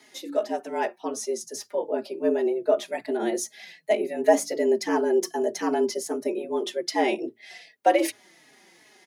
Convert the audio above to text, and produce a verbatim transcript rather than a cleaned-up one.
You've got to have the right policies to support working women, and you've got to recognise that you've invested in the talent, and the talent is something you want to retain. But if